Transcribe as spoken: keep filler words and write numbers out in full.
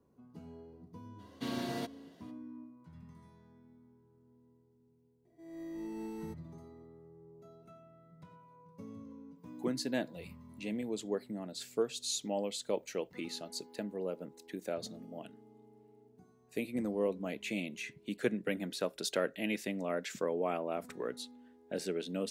Coincidentally, Jamie was working on his first smaller sculptural piece on September eleventh, two thousand one. Thinking the world might change, he couldn't bring himself to start anything large for a while afterwards, as there was no